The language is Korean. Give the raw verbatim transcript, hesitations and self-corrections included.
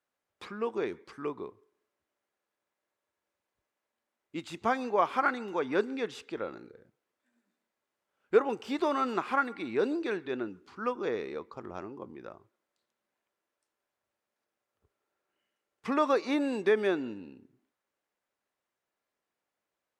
플러그예요. 플러그. 이 지팡이과 하나님과 연결시키라는 거예요. 여러분, 기도는 하나님께 연결되는 플러그의 역할을 하는 겁니다. 플러그 인 되면